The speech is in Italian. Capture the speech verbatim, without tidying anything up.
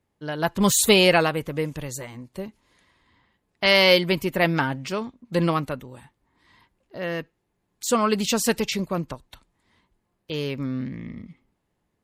l'atmosfera l'avete ben presente. È il ventitré maggio del novantadue. Eh, sono le diciassette e cinquantotto. E... Mm,